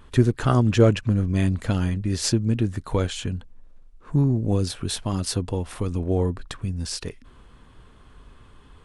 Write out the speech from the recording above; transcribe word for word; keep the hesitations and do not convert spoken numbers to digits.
To the calm judgment of mankind is submitted the question, who was responsible for the war between the states?